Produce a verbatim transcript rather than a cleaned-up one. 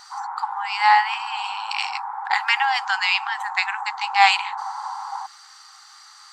comodidad de, al menos en donde vivimos en Santa Cruz, que tenga aire.